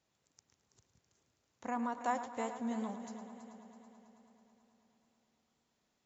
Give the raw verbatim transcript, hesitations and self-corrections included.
промотать пять минут